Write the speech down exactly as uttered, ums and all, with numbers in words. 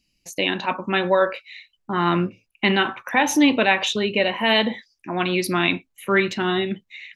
stay on top of my work um, and not procrastinate, but actually get ahead. I want to use my free time